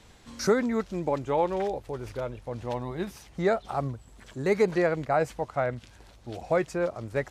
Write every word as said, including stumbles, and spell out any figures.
Schönen guten Buongiorno, obwohl es gar nicht Buongiorno ist, hier am legendären Geisbockheim, wo heute am sechsten